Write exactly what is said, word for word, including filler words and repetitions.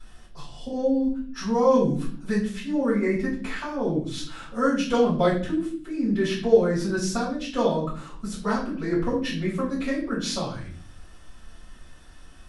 A whole drove of infuriated cows, urged on by two fiendish boys and a savage dog, was rapidly approaching me from the Cambridge side.